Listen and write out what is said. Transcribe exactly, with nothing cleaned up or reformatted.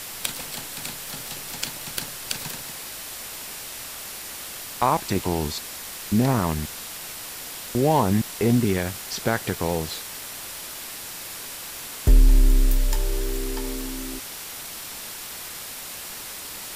Opticals. Noun. one. India, spectacles.